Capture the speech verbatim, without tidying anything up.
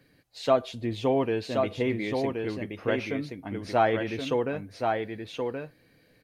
Such disorders and Such behaviors disorders include and depression, behaviors include anxiety, depression disorder, anxiety disorder,